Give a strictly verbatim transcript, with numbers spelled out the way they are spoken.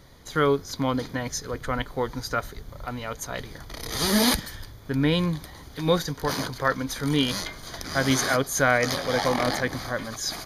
throw small knickknacks, electronic cords and stuff on the outside here. The main, most important compartments for me are these outside, what I call them outside compartments.